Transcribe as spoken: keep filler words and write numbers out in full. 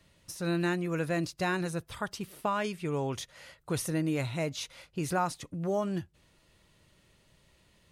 It's an annual event. Dan has a thirty-five-year-old Gristalinia hedge. He's lost one